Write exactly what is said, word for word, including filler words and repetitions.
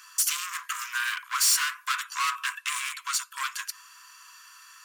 Steve Brunner was sacked by the club and Aid was appointed.